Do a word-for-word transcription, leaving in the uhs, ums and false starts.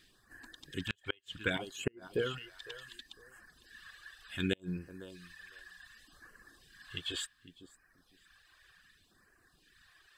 It just makes bat shape there, and then and then you just you just